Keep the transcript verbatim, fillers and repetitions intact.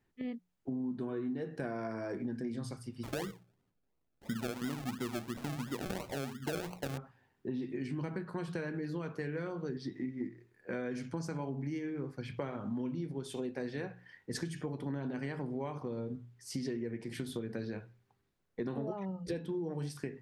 Mm. où dans la lunette, tu as une intelligence artificielle qui directement qui pose des questions, qui dit ah, euh, d'ailleurs, euh, je me rappelle quand j'étais à la maison à telle heure, euh, je pense avoir oublié, enfin je sais pas, mon livre sur l'étagère. Est-ce que tu peux retourner en arrière voir euh, s'il y avait quelque chose sur l'étagère? Et donc en gros, wow. J'ai déjà tout enregistré.